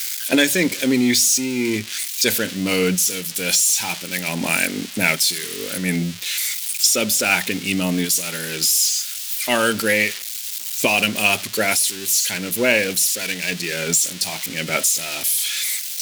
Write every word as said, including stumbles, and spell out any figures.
And I think, I mean, you see different modes of this happening online now, too. I mean, Substack and email newsletters are a great bottom-up, grassroots kind of way of spreading ideas and talking about stuff.